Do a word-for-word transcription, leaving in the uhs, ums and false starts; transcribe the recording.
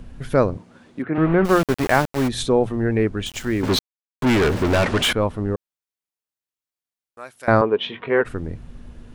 fellow. You can remember that the apple you stole from your neighbor's tree was sweeter than that which fell from your. I found that she cared for me.